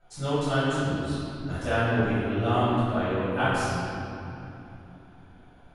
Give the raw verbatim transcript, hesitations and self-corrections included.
It's no time to lose. Nathan will be alarmed by your absence.